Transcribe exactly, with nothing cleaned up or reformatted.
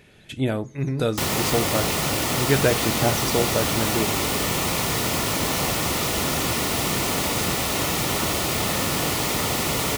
you know, mm-hmm. does the soul touch. You get to actually cast the soul touch and then do it.